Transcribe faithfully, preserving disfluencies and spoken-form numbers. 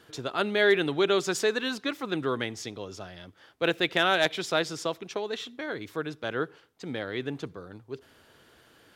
To the unmarried and the widows, I say that it is good for them to remain single as I am. But if they cannot exercise the self-control, they should marry, for it is better to marry than to burn with